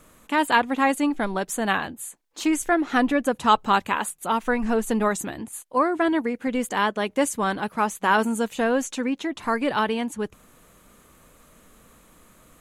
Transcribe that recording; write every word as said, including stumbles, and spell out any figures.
Podcast advertising from Libsyn Ads. Choose from hundreds of top podcasts offering host endorsements, or run a reproduced ad like this one across thousands of shows to reach your target audience with